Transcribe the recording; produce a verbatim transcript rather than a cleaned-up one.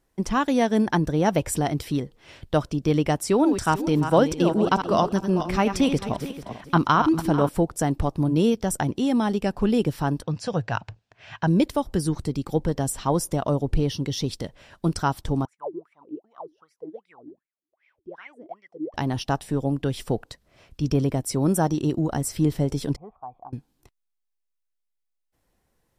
Parlamentarierin Andrea Wechsler entfiel. Doch die Delegation traf den Volt-E U-Abgeordneten Kai Tegethoff. Am Abend verlor Vogt sein Portemonnaie, das ein ehemaliger Kollege fand und zurückgab. Am Mittwoch besuchte die Gruppe das Haus der europäischen Geschichte und traf Thomas vom E U-Ausschuss der Region. Die Reise endete mit einer Stadtführung durch Vogt. Die Delegation sah die E U als vielfältig und hilfreich an.